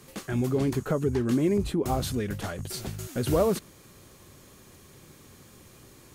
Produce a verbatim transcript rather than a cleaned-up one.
and we're going to cover the remaining two oscillator types, as well as